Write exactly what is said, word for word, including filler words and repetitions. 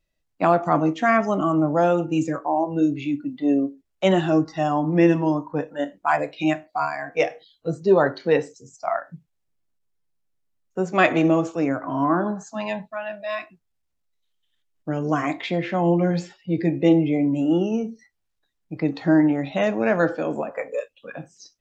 Y'all are probably traveling on the road. These are all moves you could do in a hotel, minimal equipment, by the campfire. Yeah, let's do our twist to start. This might be mostly your arms swinging front and back. Relax your shoulders. You could bend your knees. You could turn your head, whatever feels like a good twist.